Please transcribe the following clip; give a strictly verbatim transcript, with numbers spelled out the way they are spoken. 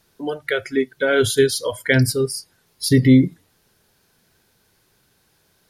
Roman Catholic Diocese of Kansas City.